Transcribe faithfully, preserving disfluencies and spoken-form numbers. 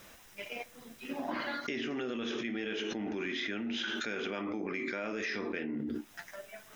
És una de les primeres composicions que es van publicar de Chopin.